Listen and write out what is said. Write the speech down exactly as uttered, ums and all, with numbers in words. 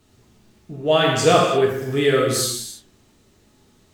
winds up with Leo's